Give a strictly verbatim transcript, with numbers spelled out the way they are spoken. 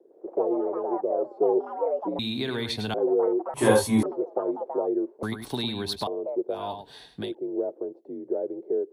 The iteration that I just used briefly respond without making reference to driving character.